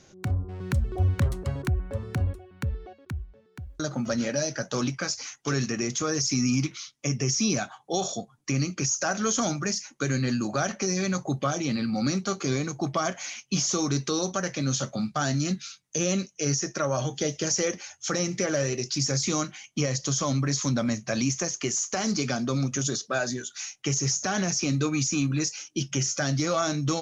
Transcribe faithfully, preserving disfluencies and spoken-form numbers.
La compañera de Católicas por el Derecho a Decidir eh, decía, ojo, tienen que estar los hombres, pero en el lugar que deben ocupar y en el momento que deben ocupar, y sobre todo para que nos acompañen en ese trabajo que hay que hacer frente a la derechización y a estos hombres fundamentalistas que están llegando a muchos espacios, que se están haciendo visibles y que están llevando